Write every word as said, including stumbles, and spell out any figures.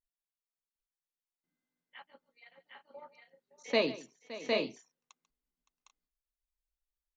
seis, seis.